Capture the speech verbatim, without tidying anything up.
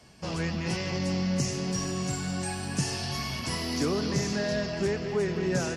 Johnny me kwe kwe ya